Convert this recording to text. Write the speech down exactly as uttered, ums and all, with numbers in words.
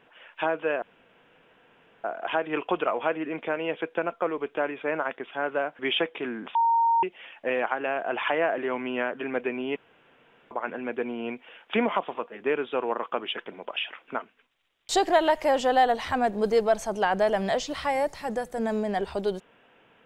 هذا هذه القدرة أو هذه الإمكانية في التنقل، وبالتالي سينعكس هذا بشكل على الحياة اليومية للمدنيين، طبعا المدنيين في محافظتي دير الزور والرقة بشكل مباشر. نعم. شكرا لك جلال الحمد، مدير مرصد العدالة من أجل الحياة، تحدثنا من الحدود